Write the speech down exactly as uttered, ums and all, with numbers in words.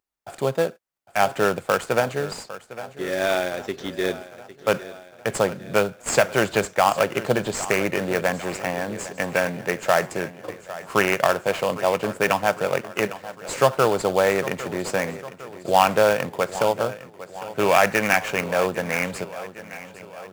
with it after the first Avengers. Yeah, I think he did. But it's like the scepter's just got, like, it could have just stayed in the Avengers' hands, and then they tried to create artificial intelligence. They don't have to, like, it, Strucker was a way of introducing Wanda and Quicksilver, who I didn't actually know the names of.